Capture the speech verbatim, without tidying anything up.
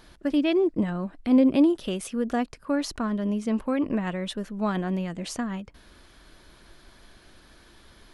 But he didn't know, and in any case he would like to correspond on these important matters with one on the other side.